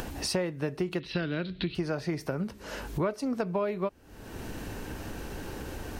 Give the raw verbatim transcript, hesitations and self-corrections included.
said the ticket seller to his assistant, watching the boy go